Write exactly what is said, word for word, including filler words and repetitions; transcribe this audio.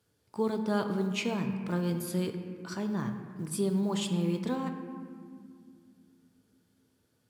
Города Вэньчан, провинции Хайнань, где мощные ветра